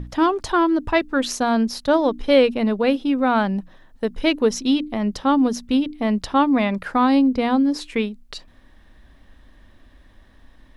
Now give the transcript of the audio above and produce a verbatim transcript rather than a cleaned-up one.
Tom Tom the piper's son stole a pig, and away he run. The pig was eat, and Tom was beat, and Tom ran crying down the street.